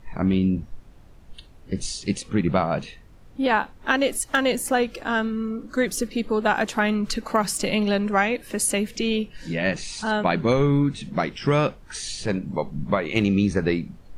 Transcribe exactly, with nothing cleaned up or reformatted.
I mean, it's it's pretty bad. Yeah, and it's and it's like um, groups of people that are trying to cross to England, right, for safety. Yes, um, by boat, by trucks, and by any means that they